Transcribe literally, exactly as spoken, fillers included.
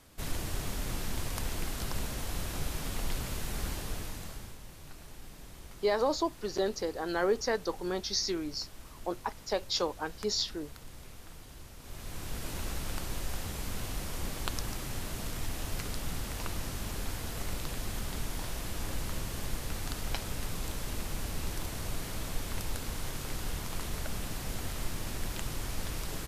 He has also presented and narrated documentary series on architecture and history.